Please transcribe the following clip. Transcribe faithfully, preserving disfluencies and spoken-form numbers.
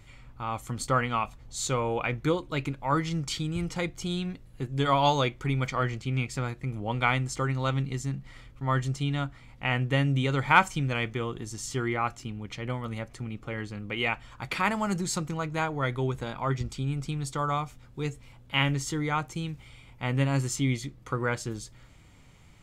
uh, from starting off. So I built like an Argentinian type team. They're all like pretty much Argentinian, except I think one guy in the starting eleven isn't from Argentina. And then the other half team that I built is a Serie A team, which I don't really have too many players in. But yeah, I kind of want to do something like that where I go with an Argentinian team to start off with and a Serie A team. And then as the series progresses,